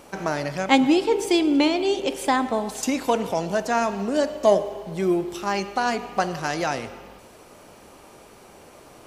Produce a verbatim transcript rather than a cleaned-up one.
มากมายนะครับ And we can see many examples ที่คนของพระเจ้าเมื่อตกอยู่ภายใต้ปัญหาใหญ่